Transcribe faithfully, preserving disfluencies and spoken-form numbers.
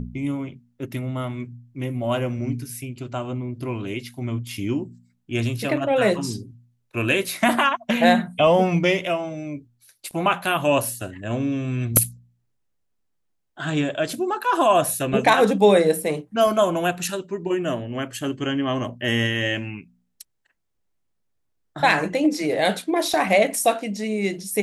tenho, eu tenho uma memória muito assim que eu tava num trolete com meu tio e a gente O ia que é matar trolete? o trolete. É. É um bem, é um tipo uma carroça, é um, ai, é, é tipo uma carroça, Um mas não é, carro de boi, assim. não, não, não é puxado por boi não, não é puxado por animal não. É, Tá, ai, entendi. É tipo uma charrete, só que de, de